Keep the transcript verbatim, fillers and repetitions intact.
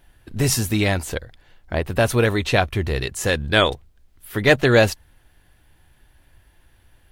This is the answer, right? That that's what every chapter did. It said, no, forget the rest.